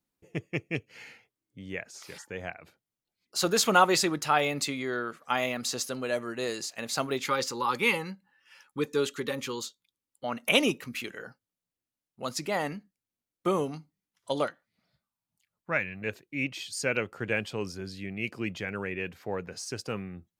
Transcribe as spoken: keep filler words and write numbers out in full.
Yes, yes, they have. So this one obviously would tie into your I A M system, whatever it is. And if somebody tries to log in with those credentials on any computer, once again, boom, alert. Right. And if each set of credentials is uniquely generated for the system